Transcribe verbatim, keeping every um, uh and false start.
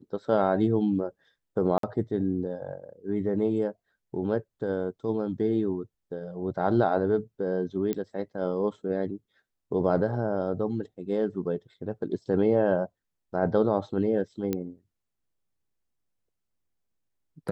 انتصر عليهم في معركة الريدانية، ومات آه، تومان باي وت- واتعلق على باب آه، زويلة ساعتها راسه يعني. وبعدها ضم الحجاز وبقت الخلافة الإسلامية مع الدولة العثمانية رسميا يعني.